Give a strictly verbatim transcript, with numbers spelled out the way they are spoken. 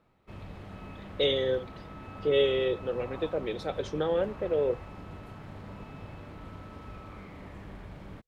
Eh, que normalmente también, o sea, es una van, pero